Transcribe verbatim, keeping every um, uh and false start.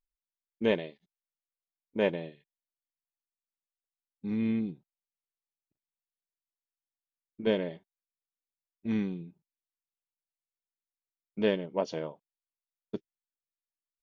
네네. 네네. 음. 네네. 음. 네네. 맞아요. 그